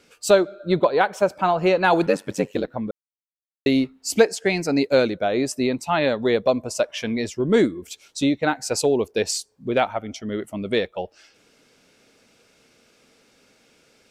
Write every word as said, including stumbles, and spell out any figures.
So you've got the access panel here. Now with this particular conversion, the split screens and the early bays, the entire rear bumper section is removed. So you can access all of this without having to remove it from the vehicle.